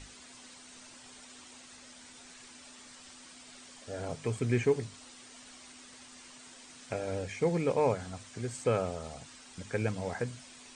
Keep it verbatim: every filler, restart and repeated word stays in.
آه، تقصد لي شغل؟ آه، شغل اه يعني كنت لسه متكلم مع واحد